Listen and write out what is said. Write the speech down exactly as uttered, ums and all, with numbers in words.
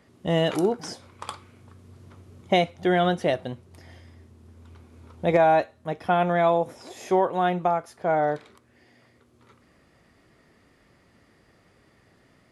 Uh, oops. Hey, derailments happen. I got my Conrail short line boxcar.